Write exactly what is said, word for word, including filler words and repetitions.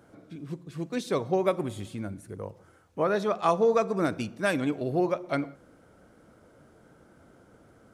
副市長が法学部出身なんですけど、私はア法学部なんて言ってないのに、お法があの